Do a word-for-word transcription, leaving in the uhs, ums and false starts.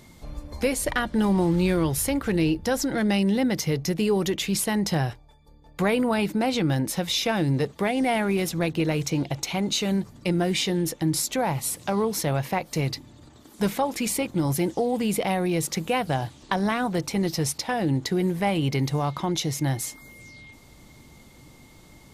This abnormal neural synchrony doesn't remain limited to the auditory centre. Brainwave measurements have shown that brain areas regulating attention, emotions and stress are also affected. The faulty signals in all these areas together allow the tinnitus tone to invade into our consciousness.